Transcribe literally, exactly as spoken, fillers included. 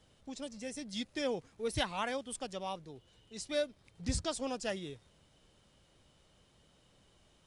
पूछना चाहिए, जैसे जीतते हो वैसे हारे हो तो उसका जवाब दो, इस पर डिस्कस होना चाहिए।